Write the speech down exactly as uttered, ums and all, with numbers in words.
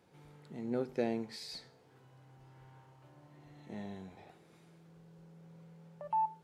and no thanks, and